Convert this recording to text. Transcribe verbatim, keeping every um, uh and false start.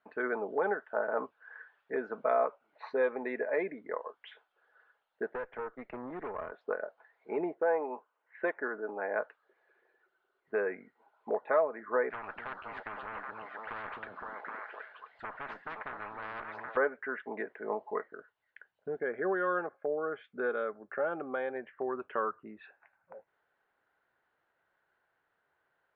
to in the wintertime is about seventy to eighty yards, that that turkey can utilize that. Anything thicker than that, the mortality rate on the turkeys goes on drastically. So if it's thicker than that, predators can get to them quicker. Okay, here we are in a forest that uh, we're trying to manage for the turkeys.